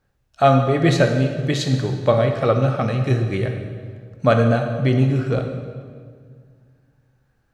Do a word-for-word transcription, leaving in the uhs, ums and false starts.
आं बे बेसादनि बेसेनखौ बाङाइ खालामनो हानाय गोहो गैया, मानोना बेनि गोहोआ